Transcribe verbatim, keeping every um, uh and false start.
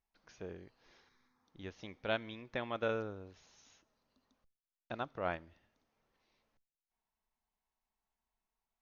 Que você... E assim, pra mim tem uma das. É na Prime.